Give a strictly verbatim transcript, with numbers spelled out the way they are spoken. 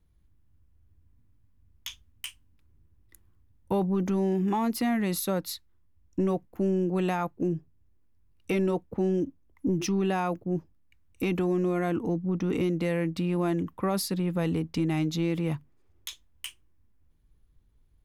Obudu Mountain Resort nokkungulaaku e nokkun julaaku e dow noral Obudu e nder diiwal Cross River leddi Nigeria.